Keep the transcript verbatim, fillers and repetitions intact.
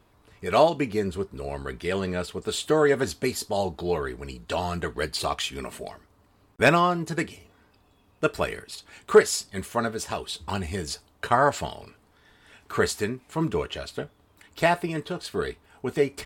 It all begins with Norm regaling us with the story of his baseball glory when he donned a Red Sox uniform. Then on to the game. The players. Chris in front of his house on his car phone. Kristen from Dorchester. Kathy in Tewksbury with a